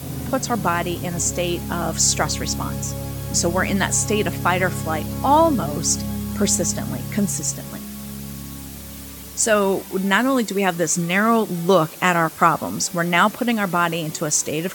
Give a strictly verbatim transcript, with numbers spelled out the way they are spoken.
puts our body in a state of stress response. So we're in that state of fight or flight almost persistently, consistently. So not only do we have this narrow look at our problems, we're now putting our body into a state of